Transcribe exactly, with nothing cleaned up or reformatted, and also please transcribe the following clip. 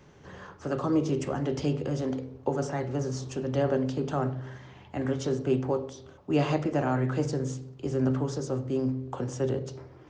for the committee to undertake urgent oversight visits to the Durban, Cape Town and Richards Bay ports. We are happy that our request is in the process of being considered.